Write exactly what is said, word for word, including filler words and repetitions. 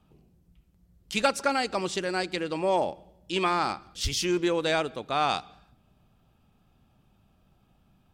気がつかないかもしれないけれども、今、歯周病であるとか、